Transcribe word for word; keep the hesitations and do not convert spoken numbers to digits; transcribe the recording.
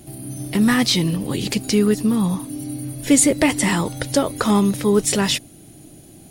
Imagine what you could do with more. Visit betterhelp.com forward slash